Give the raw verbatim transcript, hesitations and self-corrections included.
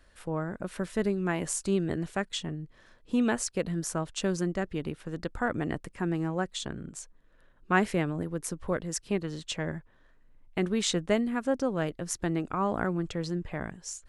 For, of forfeiting my esteem and affection, he must get himself chosen deputy for the department at the coming elections. My family would support his candidature, and we should then have the delight of spending all our winters in Paris.